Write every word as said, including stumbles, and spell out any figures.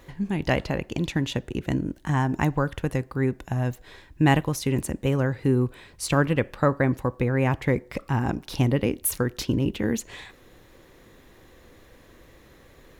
my dietetic internship even, um, I worked with a group of medical students at Baylor who started a program for bariatric um, candidates for teenagers.